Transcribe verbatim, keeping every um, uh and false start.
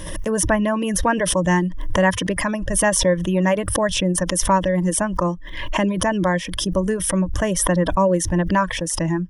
It was by no means wonderful, then, that after becoming possessor of the united fortunes of his father and his uncle, Henry Dunbar should keep aloof from a place that had always been obnoxious to him.